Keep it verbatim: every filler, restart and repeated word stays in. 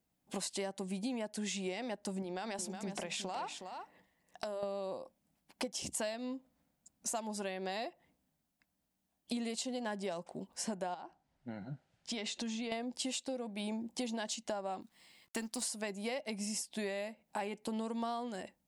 proste ja to vidím, ja to žijem, ja to vnímam, ja som tým prešla. Uh, keď chcem, samozrejme, i liečenie na diaľku sa dá. Uh-huh. Tiež to žijem, tiež to robím, tiež načítavam. Tento svet je, existuje a je to normálne.